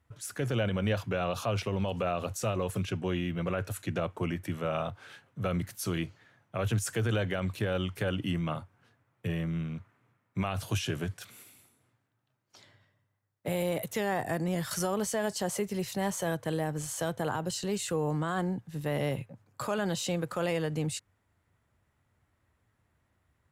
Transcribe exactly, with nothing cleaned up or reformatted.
מסתכלת עליה, אני מניח, בהערכה, שלא לומר בהערצה, לאופן שבו היא ממלאה את תפקידה הפוליטי וה, והמקצועי. אבל שמסתכלת עליה גם כעל, כעל אימא. מה את חושבת? תראה, אני אחזור לסרט שעשיתי לפני הסרט עליה, וזה סרט על אבא שלי, שהוא אומן, וכל הנשים וכל הילדים